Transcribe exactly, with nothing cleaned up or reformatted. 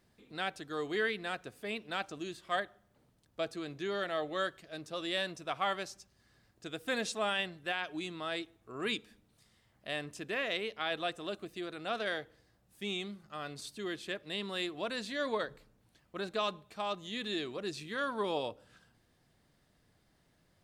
not to grow weary, not to faint, not to lose heart, but to endure in our work until the end, to the harvest, to the finish line, that we might reap. And today, I'd like to look with you at another theme on stewardship, namely, what is your work? What has God called you to do? What is your role?